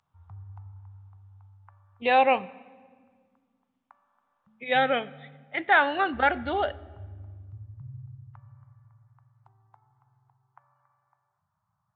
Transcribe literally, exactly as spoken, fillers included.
يا رب. يا رب. انت عموما برضو.